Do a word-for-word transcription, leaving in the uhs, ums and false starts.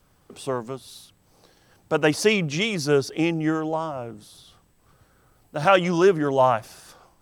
service, but they see Jesus in your lives, how you live your life,